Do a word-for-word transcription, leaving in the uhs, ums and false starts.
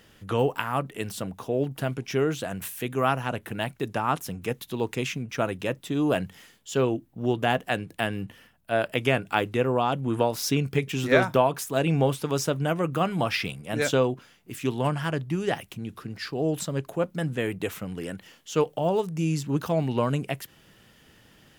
Go out in some cold temperatures and figure out how to connect the dots and get to the location you try to get to. And so will that and and uh, again, Iditarod, we've all seen pictures of yeah. those dogs sledding. Most of us have never gone mushing. And yeah. so if you learn how to do that, can you control some equipment very differently? And so all of these, we call them learning experiences.